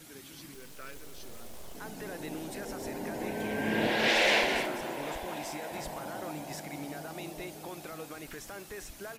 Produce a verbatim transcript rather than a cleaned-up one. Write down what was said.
derechos y libertades de los ciudadanos. Ante las denuncias acerca de que algunos policías dispararon indiscriminadamente contra los manifestantes, la